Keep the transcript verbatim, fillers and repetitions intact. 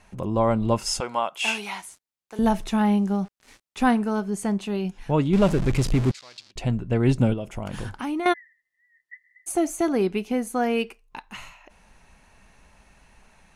that Lauren loves so much. Oh, yes. The love triangle. Triangle of the century. Well, you loved it because people tried to pretend that there is no love triangle. I know. It's so silly because, like...